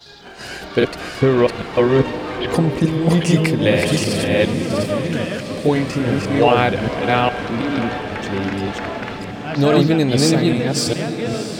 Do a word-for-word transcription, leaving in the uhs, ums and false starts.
completely connected, pointing wide out, not even in the same essence.